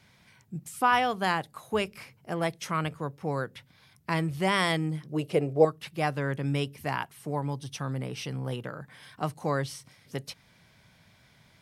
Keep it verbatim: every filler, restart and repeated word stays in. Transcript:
file that quick electronic report, and then we can work together to make that formal determination later. Of course, the t-